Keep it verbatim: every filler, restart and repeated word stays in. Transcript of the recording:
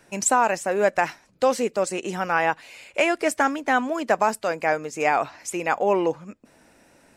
Saaressa yötä tosi tosi ihanaa ja ei oikeastaan mitään muita vastoinkäymisiä siinä ollut.